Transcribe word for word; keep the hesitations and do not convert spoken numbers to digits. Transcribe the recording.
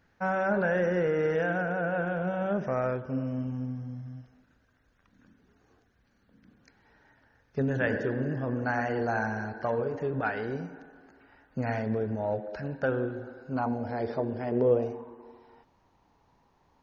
lễ Phật. Kính thưa đại chúng, hôm nay là tối thứ Bảy, ngày mười một tháng tư năm hai không hai không.